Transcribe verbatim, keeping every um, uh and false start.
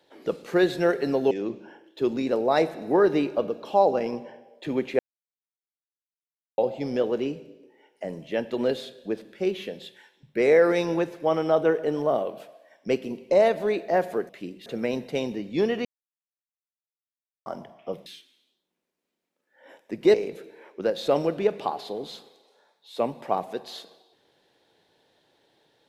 the prisoner in the Lord, to lead a life worthy of the calling to which you have all humility and gentleness with patience, bearing with one another in love, making every effort peace to maintain the unity of the gift were that some would be apostles, some prophets,